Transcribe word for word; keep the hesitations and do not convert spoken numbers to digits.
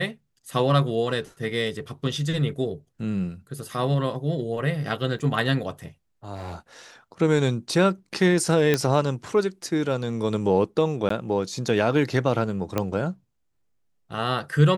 사월하고 오월에 되게 이제 바쁜 시즌이고, 음. 그래서 사월하고 오월에 야근을 좀 많이 한 것 같아. 아, 그러면은 제약회사에서 하는 프로젝트라는 거는 뭐 어떤 거야? 뭐 진짜 약을 개발하는 뭐 그런 거야? 아, 그런